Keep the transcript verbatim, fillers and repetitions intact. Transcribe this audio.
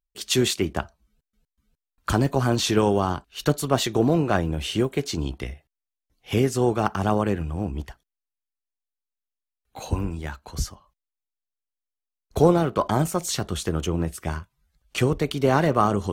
喜中していた。金子半四郎は一橋御門街の日よけ地にいて、平蔵が現れるのを見た。今夜こそ。こうなると暗殺者としての情熱が、強敵であればあるほ